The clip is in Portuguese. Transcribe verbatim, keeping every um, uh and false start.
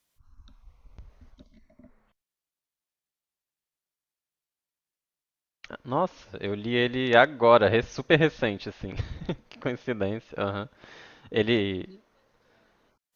Nossa, eu li ele agora, re- super recente, assim. Que coincidência. Aham. Ele.